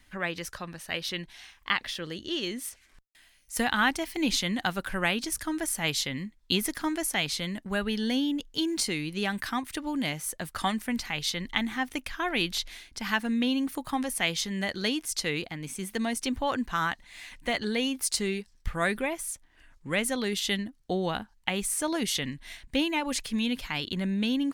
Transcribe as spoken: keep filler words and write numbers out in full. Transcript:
courageous conversation actually is. So our definition of a courageous conversation is a conversation where we lean into the uncomfortableness of confrontation and have the courage to have a meaningful conversation that leads to, and this is the most important part, that leads to progress, resolution, or a solution. Being able to communicate in a meaningful